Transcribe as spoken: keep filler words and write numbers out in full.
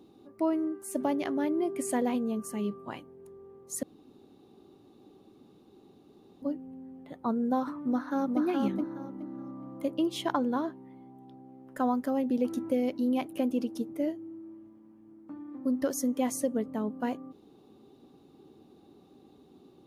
pun sebanyak mana kesalahan yang saya buat. Dan Allah Maha Penyayang. Dan insya-Allah kawan-kawan, bila kita ingatkan diri kita untuk sentiasa bertaubat,